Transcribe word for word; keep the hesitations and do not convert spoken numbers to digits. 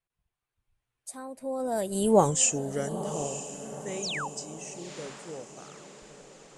超脱了以往数人头非营级书的做法